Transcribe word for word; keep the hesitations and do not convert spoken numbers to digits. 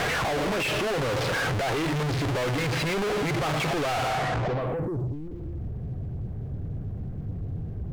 algumas turmas da rede municipal de ensino e particular, como aconteceu